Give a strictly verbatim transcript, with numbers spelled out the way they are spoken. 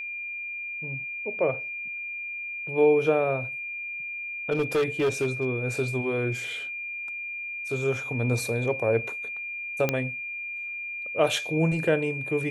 Hum. Opa, vou já. Anotei aqui essas duas, essas duas, essas duas recomendações. Opa, é porque também acho que o único anime que eu vi